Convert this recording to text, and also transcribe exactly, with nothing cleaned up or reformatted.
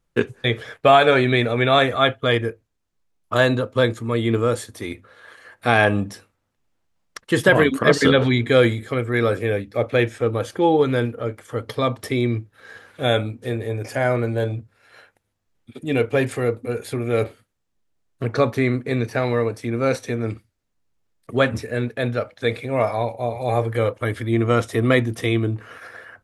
But I know what you mean. I mean, I I played it. I ended up playing for my university, and just Oh, every every impressive. level you go, you kind of realize, you know, I played for my school and then uh, for a club team um, in in the town, and then you know played for a, a sort of a, a club team in the town where I went to university, and then went to, and ended up thinking, all right, I'll I'll I'll have a go at playing for the university, and made the team, and